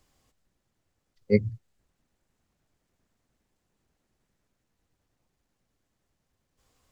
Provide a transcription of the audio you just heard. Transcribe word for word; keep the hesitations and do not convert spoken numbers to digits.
एक।